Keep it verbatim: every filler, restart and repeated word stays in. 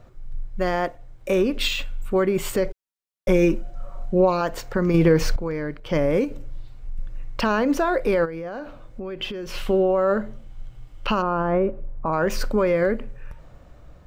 that H, forty-six point eight watts per meter squared K, times our area, which is four pi r squared,